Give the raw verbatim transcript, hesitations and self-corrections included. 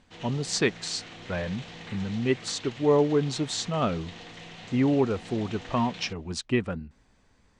On the sixth, then, in the midst of whirlwinds of snow, the order for departure was given.